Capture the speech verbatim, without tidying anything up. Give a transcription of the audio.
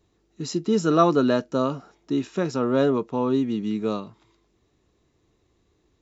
if cities allow the latter the effects on rent will probably be bigger